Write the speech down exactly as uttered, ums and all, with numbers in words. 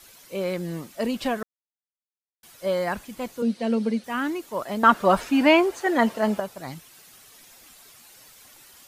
Eh, Richard eh, architetto italo-britannico, è nato a Firenze nel trentatré.